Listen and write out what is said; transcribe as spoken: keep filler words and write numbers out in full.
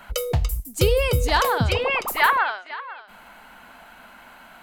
जिए जा जिए जा।